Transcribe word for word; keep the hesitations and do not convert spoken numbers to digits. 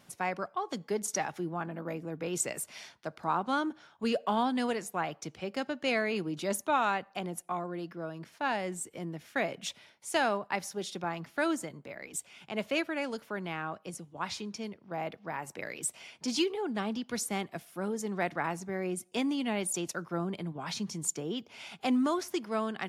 fiber, all the good stuff we want on a regular basis. The problem, we all know what it's like to pick up a berry we just bought and it's already growing fuzz in the fridge. So I've switched to buying frozen berries. And a favorite I look for now is Washington red raspberries. Did you know ninety percent of frozen red raspberries in the United States are grown in Washington state and mostly grown on